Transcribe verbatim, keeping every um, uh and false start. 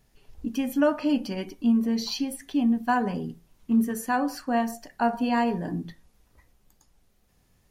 It is located in the Siskin Valley, in the southwest of the island.